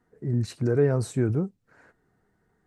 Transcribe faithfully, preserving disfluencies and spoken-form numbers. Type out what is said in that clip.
ilişkilere yansıyordu.